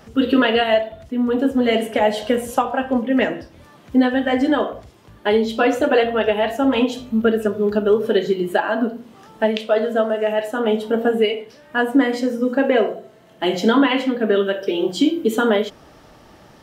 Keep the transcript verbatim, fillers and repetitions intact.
Porque o Mega Hair tem muitas mulheres que acham que é só pra comprimento. E na verdade não. A gente pode trabalhar com o Mega Hair somente, por exemplo, num cabelo fragilizado, a gente pode usar o Mega Hair somente pra fazer as mechas do cabelo. A gente não mexe no cabelo da cliente e só mexe